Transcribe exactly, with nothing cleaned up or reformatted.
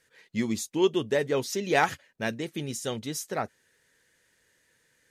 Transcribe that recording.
E o estudo deve auxiliar na definição de estratégias